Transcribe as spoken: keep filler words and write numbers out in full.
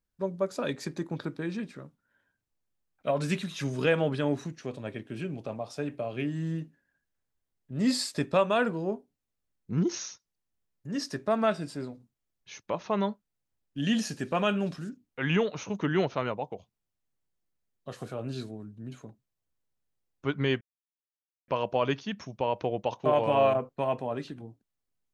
tant que ça, excepté contre le P S G, tu vois. Alors, des équipes qui jouent vraiment bien au foot, tu vois, t'en as quelques-unes. Bon, t'as Marseille, Paris. Nice, c'était pas mal, gros. Nice? Nice, c'était pas mal cette saison. Je suis pas fan, hein. Lille, c'était pas mal non plus. Lyon, je trouve que Lyon a fait un meilleur parcours. Ah, je préfère Nice, gros, mille fois. Peu- Mais par rapport à l'équipe ou par rapport au Par parcours rapport euh, à, par rapport à l'équipe, gros.